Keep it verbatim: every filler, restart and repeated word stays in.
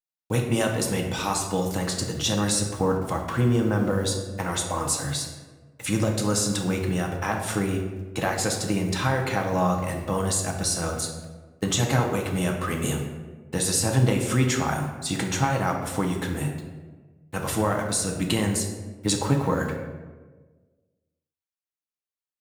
Wake Me Up is made possible thanks to the generous support of our premium members and our sponsors. If you'd like to listen to Wake Me Up ad-free, get access to the entire catalog and bonus episodes, then check out Wake Me Up Premium. There's a seven-day free trial, so you can try it out before you commit. Now, before our episode begins, here's a quick word.